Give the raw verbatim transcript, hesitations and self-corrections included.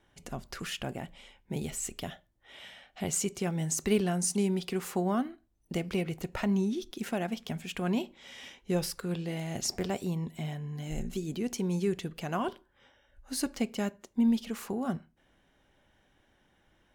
av torsdagar med Jessica. Här sitter jag med en sprillans ny mikrofon. Det blev lite panik i förra veckan, förstår ni. Jag skulle spela in en video till min YouTube-kanal. Och så upptäckte jag att min mikrofon